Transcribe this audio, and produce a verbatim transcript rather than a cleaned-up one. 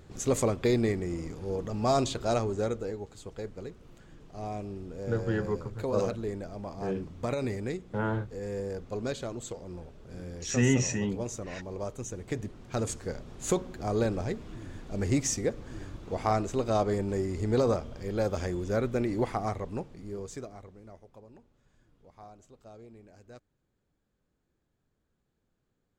isla falanqeynaynay oo dhammaan shaqaalaha wasaaradda ayagoo ka soo qayb galay aan ka wada hadlaynay ama aan baranaynay bal meesha aan u soconno shan sano ama labaatan sano kadib hadafka fog aan leenahay ama hiigsiga waxaan isla qaabeynay himilada ay leedahay wasaaraddan iyo waxa aan rabno iyo sida aan rabno inaan wax u qabanno waxaan isla qaabeynayna ahdaaf